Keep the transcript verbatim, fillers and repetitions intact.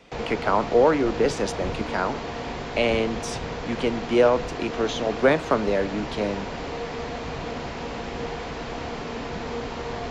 bank account or your business bank account, and you can build a personal brand from there. You can